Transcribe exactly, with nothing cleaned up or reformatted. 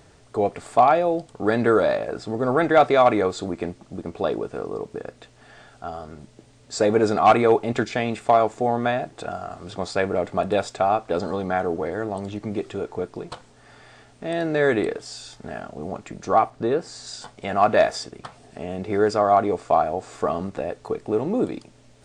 go up to File, Render As. We're going to render out the audio so we can we can play with it a little bit. Um, save it as an audio interchange file format. Uh, I'm just going to save it out to my desktop. Doesn't really matter where, as long as you can get to it quickly. And there it is. Now we want to drop this in Audacity. And here is our audio file from that quick little movie.